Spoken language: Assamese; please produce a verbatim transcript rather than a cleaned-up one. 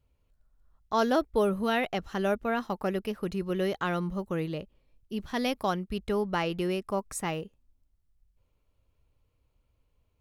অলপ পঢ়োৱাৰ এফালৰ পৰা সকলোকে সুধিবলৈ আৰম্ভ কৰিলে ইফালে কণপিতৌ বাইদেৱে কক চাই